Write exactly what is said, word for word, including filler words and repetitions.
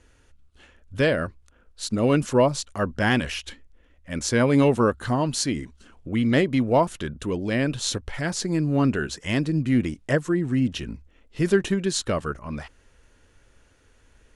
There, snow and frost are banished, and sailing over a calm sea, we may be wafted to a land surpassing in wonders and in beauty every region hitherto discovered on the